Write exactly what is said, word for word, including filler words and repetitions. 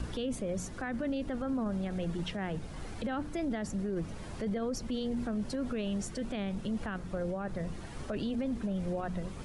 cases, carbonate of ammonia may be tried. It often does good, the dose being from two grains to ten in camphor water, or even plain water.